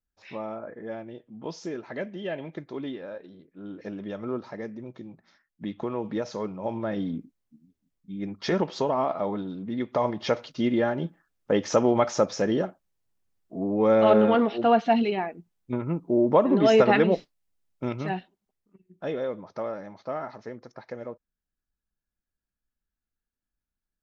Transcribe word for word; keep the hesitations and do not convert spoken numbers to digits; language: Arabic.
فيعني بصي الحاجات دي يعني ممكن تقولي آه، اللي بيعملوا الحاجات دي ممكن بيكونوا بيسعوا ان هم ي- ينتشروا بسرعة او الفيديو بتاعهم يتشاف كتير يعني، فيكسبوا مكسب سريع. و... اه، ان هو و... المحتوى سهل يعني، مهم. وبرضه ان هو بيستخدموا. يتعمل مهم. سهل. ايوه ايوه، المحتوى، يعني المحتوى حرفيا بتفتح كاميرا